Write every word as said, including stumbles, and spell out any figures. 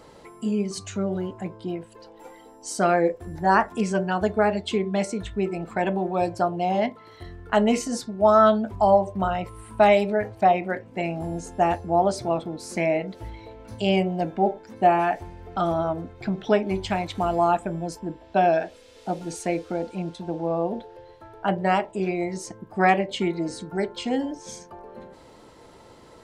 is truly a gift. So that is another gratitude message with incredible words on there. And this is one of my favorite, favorite things that Wallace Wattle said in the book that um, completely changed my life and was the birth of The Secret into the world. And that is, gratitude is riches,